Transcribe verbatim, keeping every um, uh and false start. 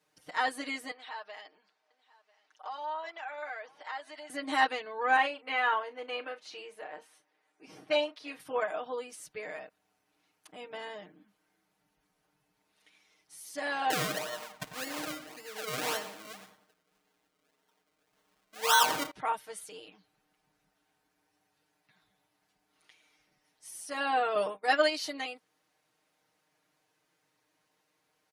as it is in heaven. On earth as it is in heaven right now in the name of Jesus. We thank you for it, Holy Spirit. Amen. So, wow, prophecy. So, Revelation nineteen.